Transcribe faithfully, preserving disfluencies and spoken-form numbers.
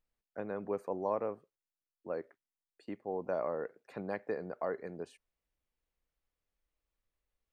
And then with a lot of, like, people that are connected in the art indus